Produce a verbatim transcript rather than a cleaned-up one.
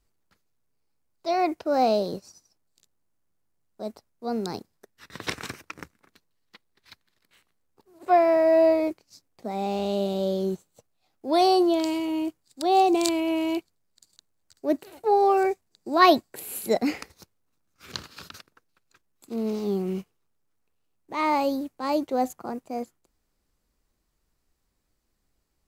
Third place with one like. First place winner, winner with four likes. mm. Bye, bye dress contest.